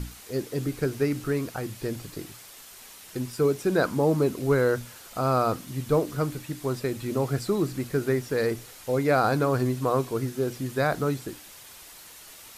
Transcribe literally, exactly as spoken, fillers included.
and, and because they bring identity. And so it's in that moment where uh, you don't come to people and say, do you know Jesus? Because they say, oh yeah, I know him, he's my uncle, he's this, he's that. No, you say,